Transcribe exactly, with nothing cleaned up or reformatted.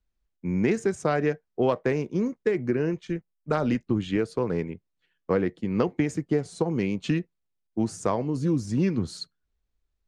necessária ou até integrante da liturgia solene. Olha aqui, não pense que é somente os salmos e os hinos